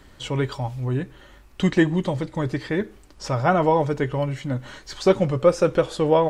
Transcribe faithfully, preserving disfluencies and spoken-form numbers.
sur l'écran, vous voyez? Toutes les gouttes en fait qui ont été créées, ça n'a rien à voir en fait avec le rendu final. C'est pour ça qu'on ne peut pas s'apercevoir